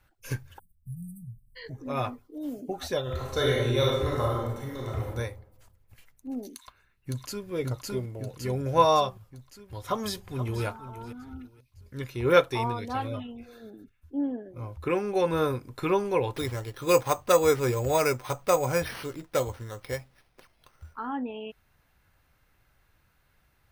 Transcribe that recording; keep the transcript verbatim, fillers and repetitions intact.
아, 응, 혹시 약간 갑자기 얘기가 생각나는 생각나는 건데 응. 유튜브에 가끔 뭐 영화 뭐 삼십 분 요약 이렇게 요약돼 있는 어, 거 있잖아요. 나는, 응. 어, 그런 거는 그런 걸 어떻게 생각해? 그걸 봤다고 해서 영화를 봤다고 할 수 있다고 생각해? 아니,